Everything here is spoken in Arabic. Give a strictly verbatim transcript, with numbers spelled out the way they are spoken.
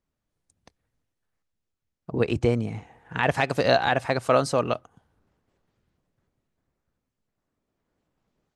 وايه تاني؟ عارف حاجه في عارف حاجه في فرنسا ولا لا؟